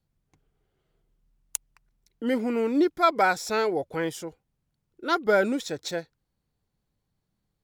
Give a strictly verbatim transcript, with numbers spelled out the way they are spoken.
Mihunu nnipa baasa wɔ kwan so, na baanu hyɛ kyɛ.